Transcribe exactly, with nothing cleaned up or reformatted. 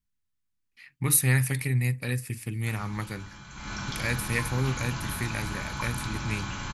بص، هي انا فاكر ان هي اتقالت في الفيلمين عامه. اتقالت في هي فوضى، واتقالت في الفيل الازرق، اتقالت في الاتنين.